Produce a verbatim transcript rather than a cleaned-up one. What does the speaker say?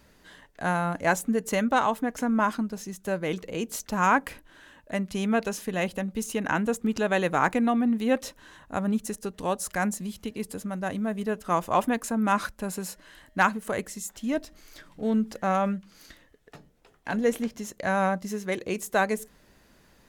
äh, ersten Dezember aufmerksam machen. Das ist der Welt-AIDS-Tag. Ein Thema, das vielleicht ein bisschen anders mittlerweile wahrgenommen wird, aber nichtsdestotrotz ganz wichtig ist, dass man da immer wieder darauf aufmerksam macht, dass es nach wie vor existiert. Und ähm, anlässlich des, äh, dieses Welt-AIDS-Tages